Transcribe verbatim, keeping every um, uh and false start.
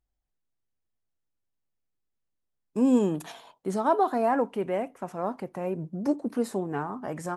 Mmh. Les aurores boréales au Québec, il va falloir que tu ailles beaucoup plus au nord, exemple